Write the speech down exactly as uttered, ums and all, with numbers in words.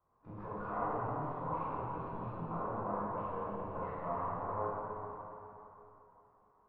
Die zentrale Hilfsvorschrift ist nicht den allgemeinen Verständlichen der Sprache erhalten.